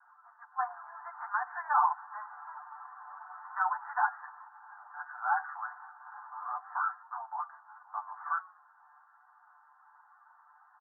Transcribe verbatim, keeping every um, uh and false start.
When music in Montreal and Steve, no introduction. This is actually the first notebook of the first